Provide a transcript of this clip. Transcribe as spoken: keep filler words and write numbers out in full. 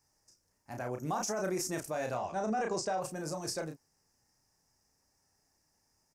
And I would much rather be sniffed by a dog. Now the medical establishment has only started